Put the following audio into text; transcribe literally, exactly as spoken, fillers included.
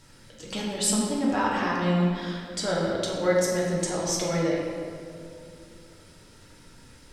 Again, there's something about having to, to wordsmith and tell a story that